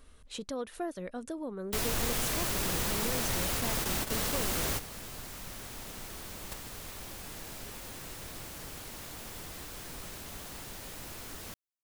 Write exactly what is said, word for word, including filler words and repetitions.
She told further of the woman leaving unexpectedly on Wednesday at Bradford in Florida.